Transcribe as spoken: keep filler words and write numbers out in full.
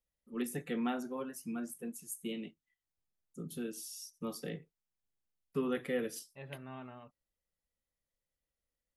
futbolista que más goles y más asistencias tiene. Entonces, no sé. ¿Tú de qué eres? Esa no, no.